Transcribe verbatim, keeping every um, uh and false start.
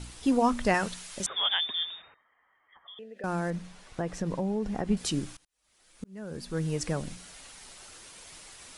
He walked out, escorting the guard like some old habitué who knows where he is going.